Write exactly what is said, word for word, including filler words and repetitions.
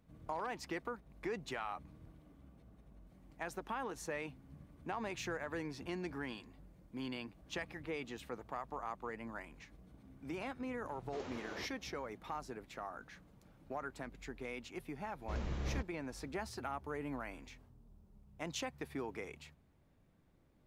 All right, Skipper. Good job. As the pilots say, now make sure everything's in the green, meaning check your gauges for the proper operating range. The ammeter or voltmeter should show a positive charge. Water temperature gauge, if you have one, should be in the suggested operating range. And check the fuel gauge.